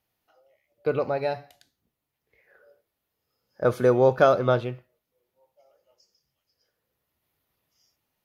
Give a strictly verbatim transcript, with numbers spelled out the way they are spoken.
Good luck, my guy. Hopefully a walkout, imagine.